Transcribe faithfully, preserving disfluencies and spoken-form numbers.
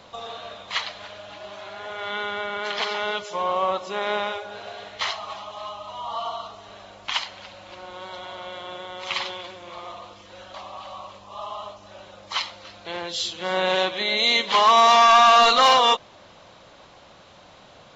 Father, عشق بی بالا